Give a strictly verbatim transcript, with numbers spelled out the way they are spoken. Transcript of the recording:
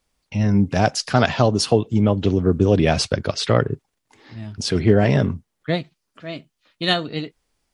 And that's kind of how this whole email deliverability aspect got started. Yeah. And so here I am. Great, great. You know, it,